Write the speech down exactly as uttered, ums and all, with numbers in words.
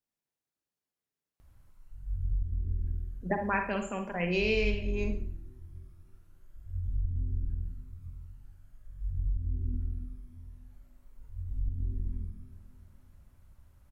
Dar uma atenção para ele.